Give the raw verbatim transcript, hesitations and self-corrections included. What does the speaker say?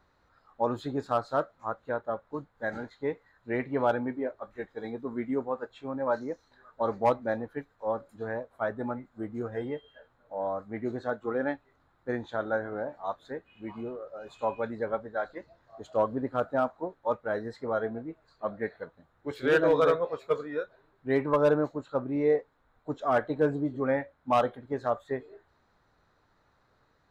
और उसी के साथ साथ हाथ के हाथ आपको पैनल्स के रेट के बारे में भी अपडेट करेंगे। तो वीडियो बहुत अच्छी होने वाली है और बहुत बेनिफिट और जो है फ़ायदेमंद वीडियो है ये, और वीडियो के साथ जुड़े रहें। फिर इंशाल्लाह जो है आपसे वीडियो स्टॉक वाली जगह पे जाके स्टॉक भी दिखाते हैं आपको और प्राइजेस के बारे में भी अपडेट करते हैं। कुछ रेट वगैरह में खुशखबरी है, रेट वगैरह में खुशखबरी है, कुछ आर्टिकल्स भी जुड़े हैं मार्केट के हिसाब से।